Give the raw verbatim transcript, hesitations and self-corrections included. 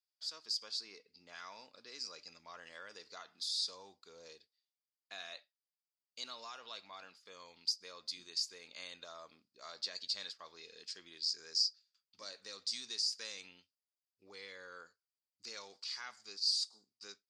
stuff, especially nowadays, like in the modern era, they've gotten so good at, in a lot of like modern films, they'll do this thing, and um, uh, Jackie Chan is probably attributed to this, but they'll do this thing where they'll have the the